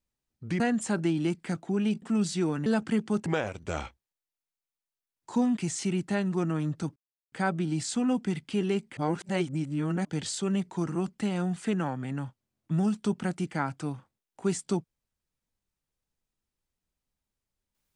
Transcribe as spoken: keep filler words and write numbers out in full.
Dipendenza dei leccaculi, inclusione, la prepot merda. Con che si ritengono intoccabili solo perché l'ecca di una persone corrotte è un fenomeno molto praticato. Questo